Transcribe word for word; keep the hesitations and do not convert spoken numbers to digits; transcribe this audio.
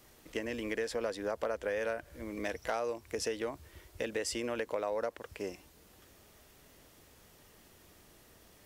tiene el ingreso a la ciudad para traer un mercado, qué sé yo, el vecino le colabora porque